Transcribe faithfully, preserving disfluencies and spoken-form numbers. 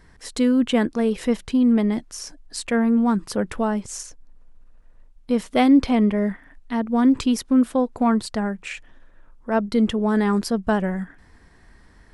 Stew gently fifteen minutes, stirring once or twice. If then tender, add one teaspoonful cornstarch rubbed into one ounce of butter.